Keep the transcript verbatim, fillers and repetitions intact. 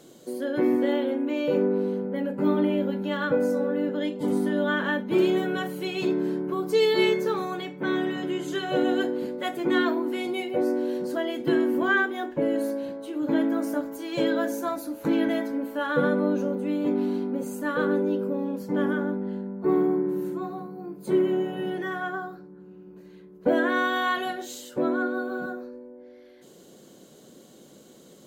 Se faire aimer, même quand les regards sont lubriques, tu seras habile, ma fille, pour tirer ton épingle du jeu. D'Athéna ou Vénus, soit les deux, voire bien plus, tu voudrais t'en sortir sans souffrir d'être une femme aujourd'hui, mais ça n'y compte pas. Au fond, tu n'as pas le choix.